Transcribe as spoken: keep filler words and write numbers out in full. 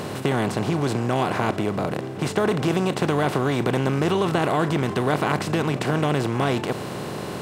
interference, and he was not happy about it. He started giving it to the referee, but in the middle of that argument, the ref accidentally turned on his mic